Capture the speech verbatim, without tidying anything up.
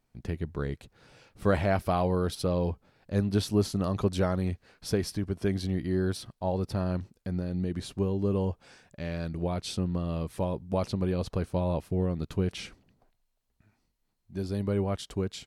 and take a break for a half hour or so and just listen to Uncle Johnny say stupid things in your ears all the time, and then maybe swill a little and watch some uh, fall, watch somebody else play Fallout four on the Twitch. Does anybody watch Twitch?